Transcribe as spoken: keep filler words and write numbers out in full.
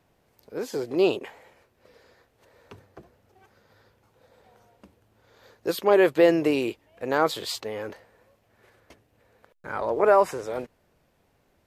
This is neat. This might have been the announcer's stand. Now, what else is on?